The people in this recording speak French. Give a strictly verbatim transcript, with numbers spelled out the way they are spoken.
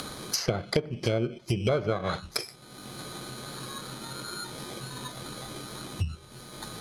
Sa capitale est Bazarak.